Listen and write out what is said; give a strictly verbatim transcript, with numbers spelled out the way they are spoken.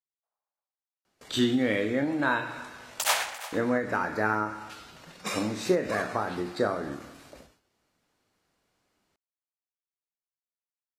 几原因呢？因为大家从现代化的教育